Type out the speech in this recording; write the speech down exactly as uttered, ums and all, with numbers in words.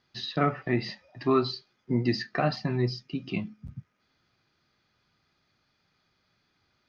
surface it was disgustingly sticky.